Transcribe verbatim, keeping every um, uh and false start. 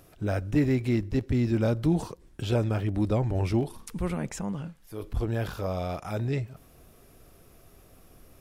La déléguée D P I de l'Adour, Jeanne-Marie Boudin, bonjour. Bonjour Alexandre. C'est votre première euh, année